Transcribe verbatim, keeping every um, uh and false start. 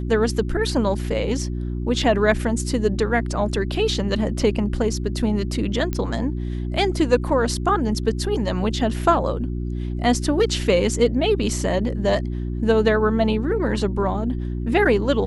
There was the personal phase, which had reference to the direct altercation that had taken place between the two gentlemen, and to the correspondence between them which had followed. As to which phase, it may be said that, though there were many rumors abroad, very little